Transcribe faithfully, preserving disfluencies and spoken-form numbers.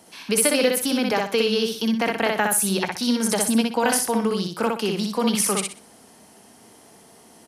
Vy se vědeckými daty, jejich interpretací a tím, zda s nimi korespondují kroky výkonných složek